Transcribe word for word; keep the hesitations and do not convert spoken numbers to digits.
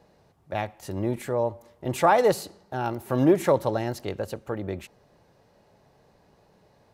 back to neutral. And try this um, from neutral to landscape. That's a pretty big